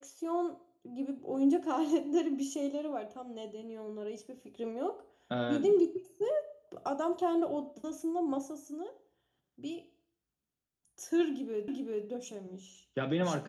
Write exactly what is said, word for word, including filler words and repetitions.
Koleksiyon gibi oyuncak aletleri bir şeyleri var. Tam ne deniyor onlara hiçbir fikrim yok. Ee, Bildiğim birisi adam kendi odasında masasını bir tır gibi gibi döşemiş. Ya benim